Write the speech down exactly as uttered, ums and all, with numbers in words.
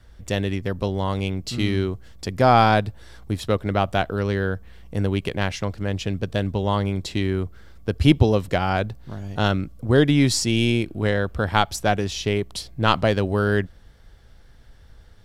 identity, their belonging to, mm. to God. We've spoken about that earlier in the week at National Convention, but then belonging to the people of God. Right. Um, where do you see where perhaps that is shaped not by the word